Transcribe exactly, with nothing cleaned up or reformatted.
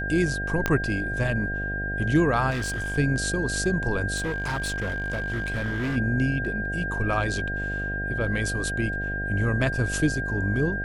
Is property, then, in your eyes, a thing so simple and so abstract that you can really knead and equalize it, if I may so speak, in your metaphysical mill?